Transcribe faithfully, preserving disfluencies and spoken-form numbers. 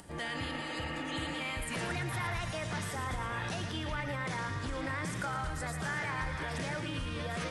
Volem saber què passarà i qui guanyarà i unes coses per altres hi hauria